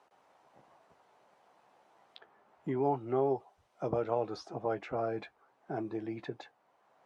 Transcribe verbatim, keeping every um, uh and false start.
You won't know about all the stuff I tried and deleted.